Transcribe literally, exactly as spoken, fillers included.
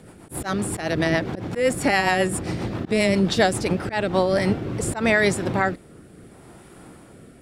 some sediment, but this has been just incredible in some areas of the park.